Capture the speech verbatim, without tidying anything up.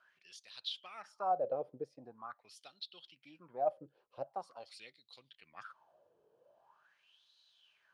ist. Der hat Spaß da, der darf 'n bisschen den Markus Stunt durch die Gegend werfen, hat das auch sehr gekonnt gemacht.